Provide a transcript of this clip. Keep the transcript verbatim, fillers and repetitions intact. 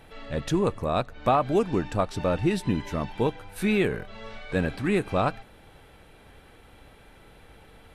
At two o'clock, Bob Woodward talks about his new Trump book, Fear. Then at three o'clock,